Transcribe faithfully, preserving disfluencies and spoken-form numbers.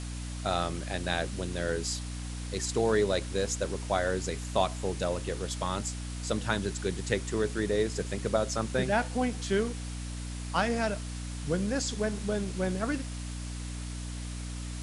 Um, and that when there's a story like this that requires a thoughtful, delicate response, sometimes it's good to take two or three days to think about something. At that point too, I had, when this, when, when, when everything,